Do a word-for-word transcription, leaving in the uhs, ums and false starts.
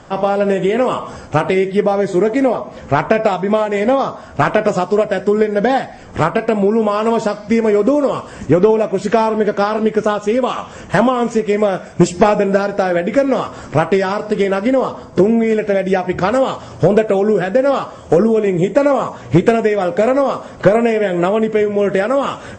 පාලනය කියනවා රටේ ඒකීයභාවය සුරකින්නවා රටට අභිමානය එනවා රටට සතුරට ඇතුල් වෙන්න බෑ රටට මුළු මානව ශක්තියම යොදවනවා යොදවලා කෘෂිකාර්මික කාර්මික සහ සේවා හැම අංශයකම නිෂ්පාදන ධාරිතාවය වැඩි කරනවා රටේ ආර්ථිකය නගිනවා තුන් වීලට වැඩි අපි කනවා හොඳට ඔලු හැදෙනවා ඔලු වලින් හිතනවා හිතන දේවල් කරනවා කරන ඒවාන් නව නිපැයුම් වලට යනවා